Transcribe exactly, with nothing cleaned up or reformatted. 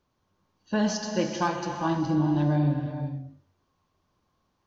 First they tried to find him on their own.